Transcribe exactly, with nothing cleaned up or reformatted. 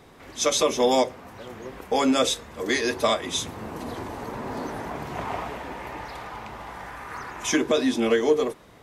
Sisters a lot on this, away to the tatties. I should have put these in the right order.